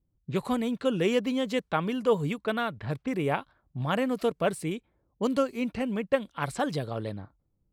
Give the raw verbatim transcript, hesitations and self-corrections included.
ᱡᱚᱠᱷᱚᱱ ᱤᱧ ᱠᱚ ᱞᱟᱹᱭ ᱟᱹᱫᱤᱧᱟ ᱡᱮ ᱛᱟᱢᱤᱞ ᱫᱚ ᱦᱩᱭᱩᱜ ᱠᱟᱱᱟ ᱫᱷᱟᱹᱨᱛᱤ ᱨᱮᱭᱟᱜ ᱢᱟᱨᱮᱱ ᱩᱛᱟᱹᱨ ᱯᱟᱹᱨᱥᱤ ᱩᱱᱫᱚ ᱤᱧ ᱴᱷᱮᱱ ᱢᱤᱫᱴᱟᱝ ᱟᱨᱥᱟᱞ ᱡᱟᱜᱟᱣ ᱞᱮᱱᱟ ᱾